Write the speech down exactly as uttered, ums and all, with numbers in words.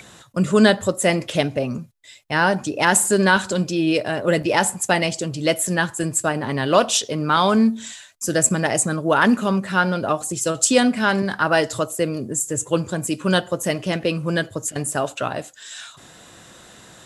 und hundert Prozent Camping. Ja, die erste Nacht und die, oder die ersten zwei Nächte und die letzte Nacht sind zwar in einer Lodge in Mauen, sodass man da erstmal in Ruhe ankommen kann und auch sich sortieren kann, aber trotzdem ist das Grundprinzip hundert Prozent Camping, hundert Prozent Self-Drive.